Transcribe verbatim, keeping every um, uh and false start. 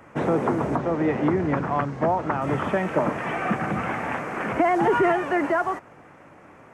So to the Soviet Union on vault now, Lishchenko. ten to ten, they're double.